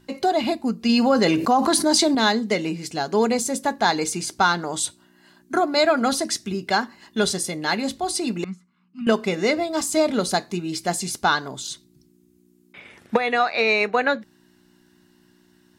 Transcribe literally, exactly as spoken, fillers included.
Director ejecutivo del Caucus Nacional de Legisladores Estatales Hispanos. Romero nos explica los escenarios posibles y lo que deben hacer los activistas hispanos. Bueno, eh, bueno.